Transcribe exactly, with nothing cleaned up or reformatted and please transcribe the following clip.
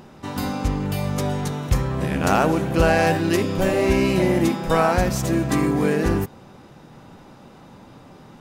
And I would gladly pay any price to be with